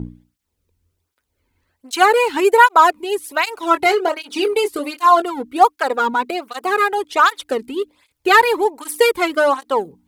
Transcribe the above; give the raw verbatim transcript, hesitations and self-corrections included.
જ્યારે હૈદરાબાદની swank hotel મને જિમની સુવિધાઓનો ઉપયોગ કરવા માટે વધારાનો ચાર્જ કરતી ત્યારે હું ગુસ્સે થઈ ગયો હતો.